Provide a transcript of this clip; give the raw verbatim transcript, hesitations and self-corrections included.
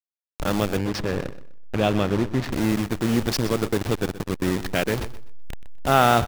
άμα δεν είσαι Real Madridis ή λείπεις λίγο περισσότερο από ότι Χάρη.